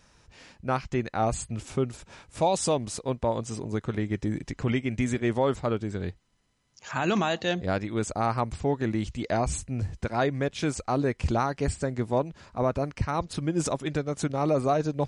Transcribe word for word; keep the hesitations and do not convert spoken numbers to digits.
nach den ersten fünf Foursomes. Und bei uns ist unsere Kollegin, die, die Kollegin Desiree Wolf. Hallo Desiree. Hallo Malte. Ja, die U S A haben vorgelegt, die ersten drei Matches alle klar gestern gewonnen, aber dann kam zumindest auf internationaler Seite noch